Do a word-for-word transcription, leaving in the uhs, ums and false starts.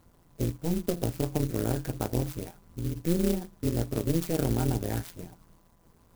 El Ponto pasó a controlar Capadocia, Bitinia y la provincia romana de Asia.